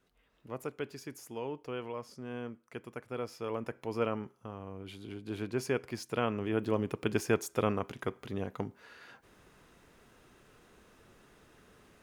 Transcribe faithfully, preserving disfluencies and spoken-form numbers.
dvadsaťpäť tisíc slov, to je vlastne, keď to tak teraz len tak pozerám, že, že, že desiatky strán, vyhodilo mi to päťdesiat strán napríklad pri nejakom